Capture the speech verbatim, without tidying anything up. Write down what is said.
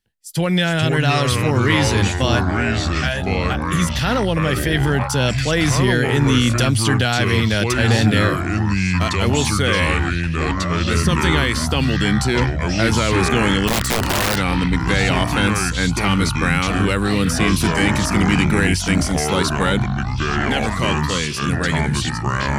It's twenty-nine hundred dollars for a reason, but I, I, he's kind of one of my favorite uh, plays here in the dumpster diving uh, tight end era. I, I will say, it's something I stumbled into as I was going a little too hard on the McVay offense and Thomas Brown, who everyone seems to think is going to be the greatest thing since sliced bread. Never called plays in the regular season.